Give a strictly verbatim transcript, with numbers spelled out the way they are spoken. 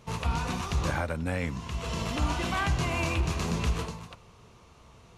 They had a name.